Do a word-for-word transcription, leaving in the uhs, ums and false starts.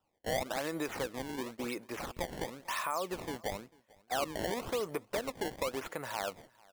Um, and in this segment, we'll be discussing how this is done, um, and also the benefits that this can have